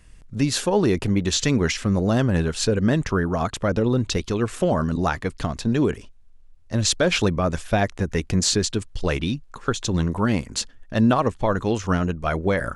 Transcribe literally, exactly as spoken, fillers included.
These folia can be distinguished from the laminate of sedimentary rocks by their lenticular form and lack of continuity, and especially by the fact that they consist of platy, crystalline grains, and not of particles rounded by wear.